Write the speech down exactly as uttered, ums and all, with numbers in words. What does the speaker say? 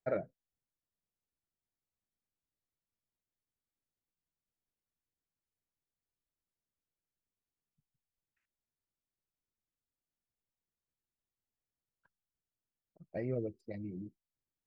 حرق. ايوه بس يعني